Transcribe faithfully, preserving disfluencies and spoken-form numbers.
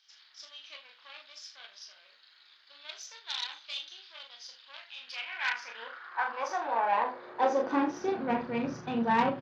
so we could record this photo story. But most of all, thank you for the support and generosity of Miz Amora as a constant reference and guide